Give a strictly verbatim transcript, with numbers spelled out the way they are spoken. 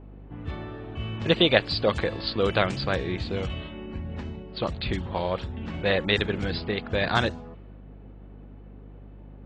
But if you get stuck, it'll slow down slightly, so it's not too hard. They made a bit of a mistake there, and it